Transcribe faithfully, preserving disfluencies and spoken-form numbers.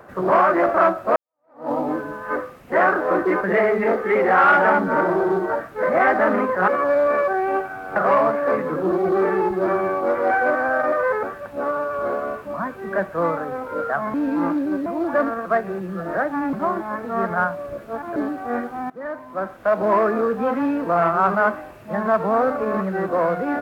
Слове простом, сердцу теплее, если рядом друг, преданный хороший друг. Мать, которой там другом своим родина, детство с тобой уделила она, не заботы, не годы.